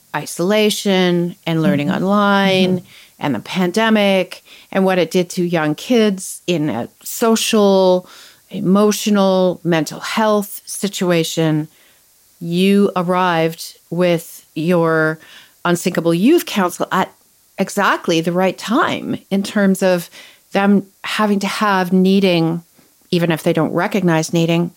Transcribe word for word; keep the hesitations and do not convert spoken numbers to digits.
isolation and learning mm-hmm. online mm-hmm. and the pandemic and what it did to young kids in a social, emotional, mental health situation, you arrived with your Unsinkable Youth Council at exactly the right time in terms of them having to have needing, even if they don't recognize needing,